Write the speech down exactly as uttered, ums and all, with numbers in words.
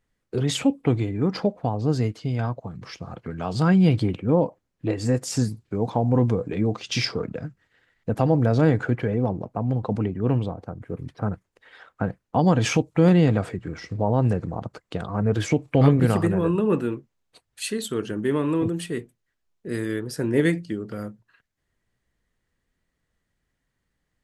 Risotto geliyor. Çok fazla zeytinyağı koymuşlar diyor. Lazanya geliyor. Lezzetsiz diyor. Hamuru böyle. Yok içi şöyle. Ya tamam lazanya kötü eyvallah. Ben bunu kabul ediyorum zaten diyorum bir tane. Hani ama risottoya niye laf ediyorsun falan dedim artık ya. Hani risottonun Abi peki günahı benim ne dedim. anlamadığım bir şey soracağım. Benim anlamadığım şey e, mesela ne bekliyordu abi?